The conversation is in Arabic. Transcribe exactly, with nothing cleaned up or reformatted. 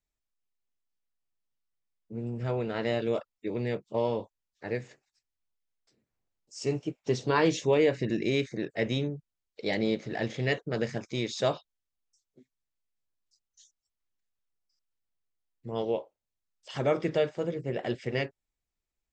بنهون عليها الوقت، دي أغنية اه عارف. بس انتي بتسمعي شوية في الايه في القديم، يعني في الألفينات ما دخلتيش صح؟ ما هو حضرتي طيب فترة الألفينات؟